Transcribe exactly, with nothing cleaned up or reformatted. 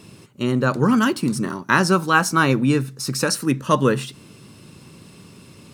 And uh, we're on iTunes now. As of last night, we have successfully published